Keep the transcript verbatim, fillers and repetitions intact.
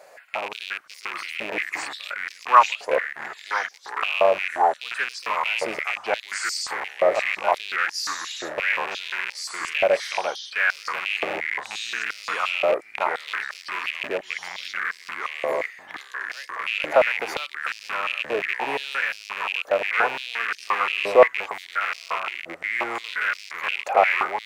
uh, within the next few weeks, but we're almost there. We're almost there. Um, once you're in the same classes, objectives, certifications, branches, static, all that jazz, and usually uh, not be able to Alright, I'm going to wrap this up. I'm going to upload the video, and I'm going to work out one more video, so I'm going to uh, review and tie one